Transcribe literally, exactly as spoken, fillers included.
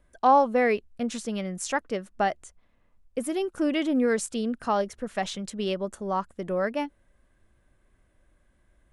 All very interesting and instructive, but is it included in your esteemed colleague's profession to be able to lock the door again?